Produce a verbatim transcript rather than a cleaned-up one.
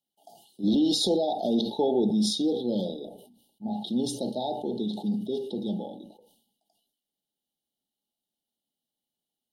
L'isola è il covo di Sir Reo, macchinista capo del Quintetto Diabolico.